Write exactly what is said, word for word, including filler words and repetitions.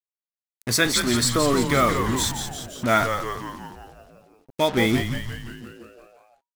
essentially the story goes that Bobby